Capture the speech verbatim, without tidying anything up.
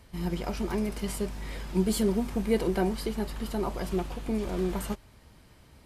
Habe ich auch schon angetestet, ein bisschen rumprobiert und da musste ich natürlich dann auch erstmal gucken, ähm, was hat